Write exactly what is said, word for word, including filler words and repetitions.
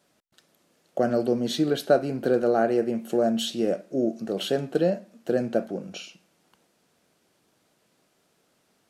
Quan el domicili està dintre de l'àrea d'influència u del centre, trenta punts.